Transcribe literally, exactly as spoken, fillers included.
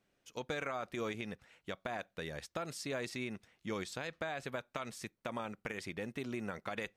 operaatioihin ja päättäjäistanssiaisiin, joissa he pääsevät tanssittamaan presidentin linnan kadettia